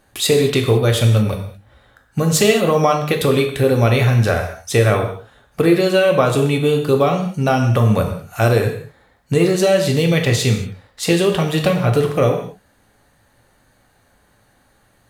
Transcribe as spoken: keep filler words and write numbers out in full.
चेरिटिखौ गायसनदोंमोन, मोनसे रमान कैथोलिक धोरोमारि हानजा जेराव ब्रै रोजा बाजौ निबो गोबां नान दंमोन आरो नै रोजा जिनै मायथाइसिम सेजौ थामजिथाम हादोरफोराव